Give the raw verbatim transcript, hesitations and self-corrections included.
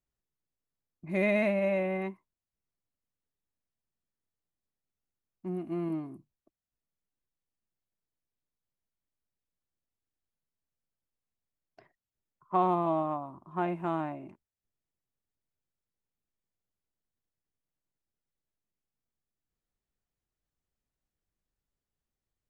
へえ。うんうん。はあ、はいはい。